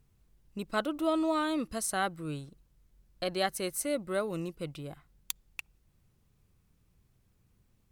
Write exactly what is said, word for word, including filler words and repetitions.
Nipa dodoɔ no a mpɛ saa bere yi. Ɛde atete brɛ wɔ nipadua.